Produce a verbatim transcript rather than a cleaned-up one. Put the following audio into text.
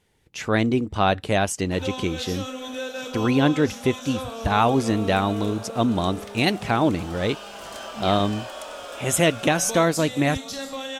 trending podcast in education, three hundred fifty thousand downloads a month and counting, right? Yeah. Um, has had guest stars like Matt,